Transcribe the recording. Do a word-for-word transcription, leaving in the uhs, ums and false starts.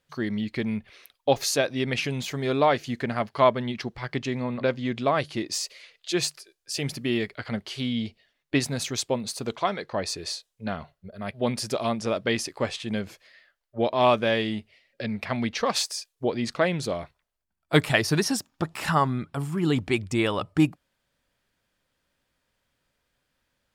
cream. You can offset the emissions from your life. You can have carbon neutral packaging on whatever you'd like. It's just seems to be a, a kind of key business response to the climate crisis now. And I wanted to answer that basic question of what are they and can we trust what these claims are? Okay, so this has become a really big deal, a big